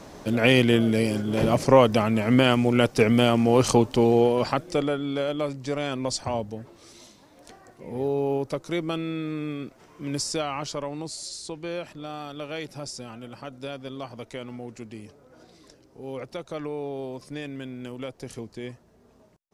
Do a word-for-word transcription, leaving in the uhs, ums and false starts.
العيلة، الأفراد يعني عمامه ولاد عمامه وإخوته حتى للجيران لأصحابه. وتقريبا من الساعة عشرة ونص الصبح لغاية هسه يعني لحد هذه اللحظة كانوا موجودين. واعتقلوا اثنين من أولاد إخوتي.